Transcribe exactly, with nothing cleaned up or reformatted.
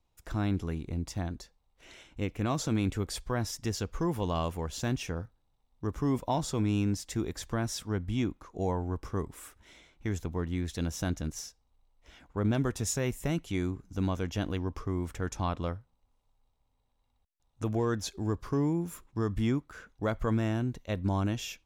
kindly intent. It can also mean to express disapproval of or censure. Reprove also means to express rebuke or reproof. Here's the word used in a sentence. "Remember to say thank you," the mother gently reproved her toddler. The words reprove, rebuke, reprimand, admonish